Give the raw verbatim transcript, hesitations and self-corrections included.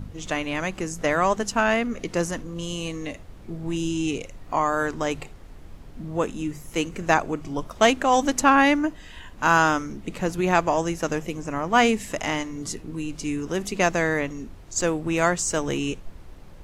dynamic is there all the time, it doesn't mean we are like what you think that would look like all the time, um, because we have all these other things in our life and we do live together, and so we are silly